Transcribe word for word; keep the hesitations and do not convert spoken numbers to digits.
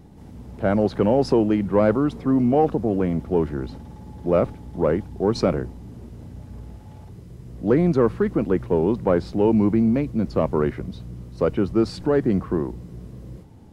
Panels can also lead drivers through multiple lane closures, left, right, or center. Lanes are frequently closed by slow-moving maintenance operations, such as this striping crew.